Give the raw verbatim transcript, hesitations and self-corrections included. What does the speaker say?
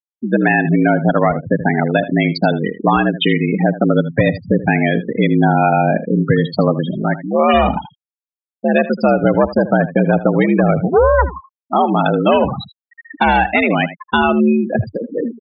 the man who knows how to write a cliffhanger, let me tell you. Line of Duty has some of the best cliffhangers in uh, in British television. Like, whoa, that episode where what's her face goes out the window. Oh my lord. Uh, anyway, um,